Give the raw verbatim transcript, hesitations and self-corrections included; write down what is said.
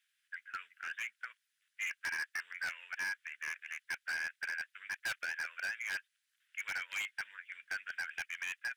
dentro de un proyecto eh, para la segunda obra de la, de la etapa, para la segunda etapa de la obra del gas, que bueno, hoy estamos ejecutando la, la primera etapa.